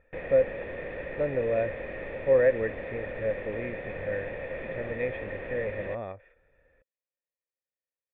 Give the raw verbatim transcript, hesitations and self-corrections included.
But nonetheless, poor Edward seems to have believed in her determination to carry him off.